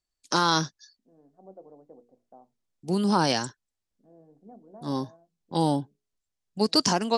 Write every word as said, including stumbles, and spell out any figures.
아, 음, 한 번도 물어보지 못했어. 문화야. 음, 그냥 어, 문화야. 어. 음, 뭐 또 다른 거